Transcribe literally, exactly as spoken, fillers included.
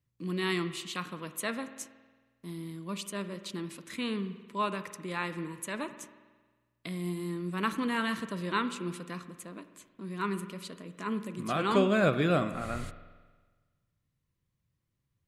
מונה היום שישה חברי צוות, ראש צוות, שני מפתחים, פרודקט, בי איי ומעצבת. ואנחנו נארח את אבירם, שהוא מפתח בצוות. אבירם, איזה כיף שאתה איתנו, תגיד שלום. מה קורה, אבירם?